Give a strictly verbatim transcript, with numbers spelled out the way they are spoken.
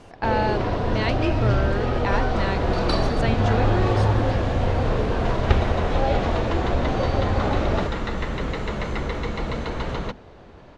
Uh, Maggie Bird at Maggie says I enjoy